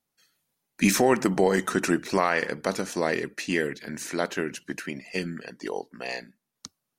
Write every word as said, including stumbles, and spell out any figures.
Before the boy could reply, a butterfly appeared and fluttered between him and the old man.